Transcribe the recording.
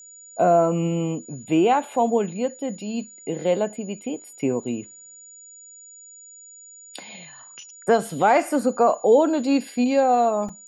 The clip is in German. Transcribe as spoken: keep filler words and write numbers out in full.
Ähm, wer formulierte die Relativitätstheorie? Das weißt du sogar ohne die vier